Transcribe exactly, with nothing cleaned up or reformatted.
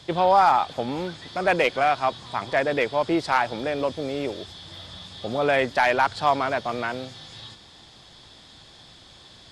เพราะว่าผมตั้งแต่เด็กแล้วครับฝังใจแต่เด็กเพราะพี่ชายผมเล่นรถพวกนี้อยู่ผมก็เลยใจรักชอบมาแต่ตอนนั้น